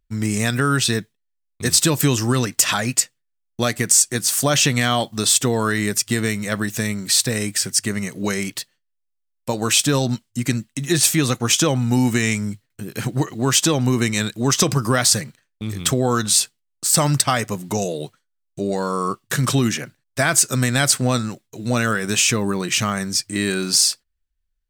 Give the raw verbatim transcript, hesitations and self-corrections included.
meanders. It it still feels really tight. Like it's it's fleshing out the story. It's giving everything stakes. It's giving it weight. But we're still, you can, it just feels like we're still moving. We're, we're still moving and we're still progressing mm-hmm. towards some type of goal or conclusion. That's, I mean, that's one, one area this show really shines is